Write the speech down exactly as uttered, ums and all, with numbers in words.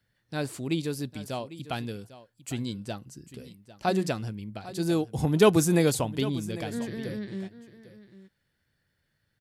那福利就是比照一般的军营这样子，对，他就讲得很明白，就是我们就不是那个爽兵营的感觉，对。